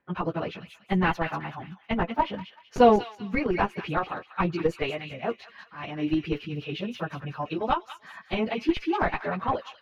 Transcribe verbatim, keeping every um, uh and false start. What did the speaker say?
on public relations. And that's where I found my home and my profession. So really, that's the P R part. I do this day in and day out. I am a V P of communications for a company called AbleDocs, and I teach P R at Durham College.